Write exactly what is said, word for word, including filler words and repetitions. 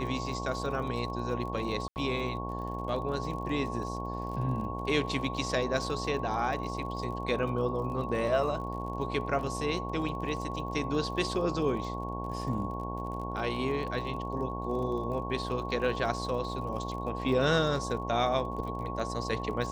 serviço de estacionamentos ali pra E S P N, pra algumas empresas. Hum. Eu tive que sair da sociedade, cem por cento que era o meu nome no dela, porque pra você ter uma empresa, você tem que ter duas pessoas hoje. Sim. Aí a gente colocou uma pessoa que era já sócio nosso de confiança e tal, documentação certinha, mas